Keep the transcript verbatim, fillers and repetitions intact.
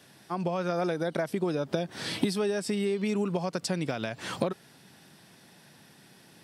हम बहुत ज़्यादा लगता है, ट्रैफिक हो जाता है, इस वजह से ये भी रूल बहुत अच्छा निकाला है। और